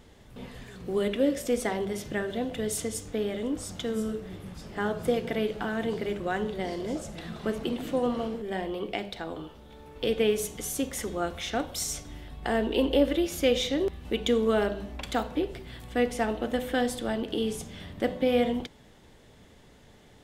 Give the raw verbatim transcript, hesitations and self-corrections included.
WordWorks designed this program to assist parents to help their grade R and grade one learners with informal learning at home. There's six workshops. Um, in every session, we do a topic. For example, the first one is the parent